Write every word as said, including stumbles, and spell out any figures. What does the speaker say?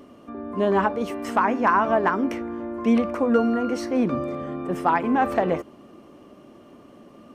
Dann habe ich zwei Jahre lang Bildkolumnen geschrieben. Das war immer verlässlich.